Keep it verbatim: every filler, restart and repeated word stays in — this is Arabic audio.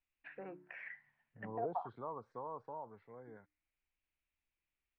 فيك. ما بغشش، لا بس هو صعب شوية.